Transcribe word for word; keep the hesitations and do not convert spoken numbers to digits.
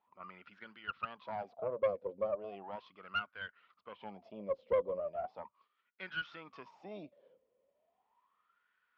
I mean, if he's going to be your franchise quarterback, there's not really a rush to get him out there, especially on a team that's struggling right now. So, interesting to see.